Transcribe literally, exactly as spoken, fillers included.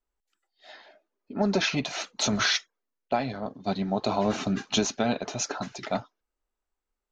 Im Unterschied zum Steyr war die Motorhaube von Jezebel etwas kantiger.